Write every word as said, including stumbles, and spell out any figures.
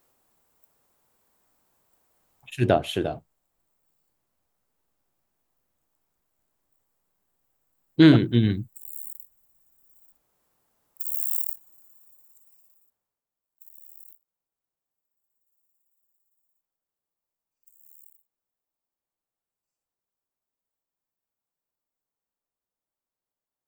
是的，是的，嗯嗯，